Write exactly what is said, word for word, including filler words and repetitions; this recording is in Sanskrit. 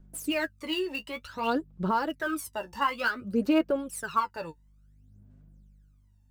तस्य त्री विकेट हाल भारतं स्पर्धायां विजेतुं सहाकरोत्।